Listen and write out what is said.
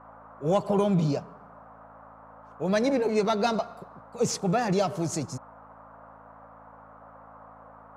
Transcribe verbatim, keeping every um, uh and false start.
owa Colombia omanyi bino bye bagamba Escobar yali afuuse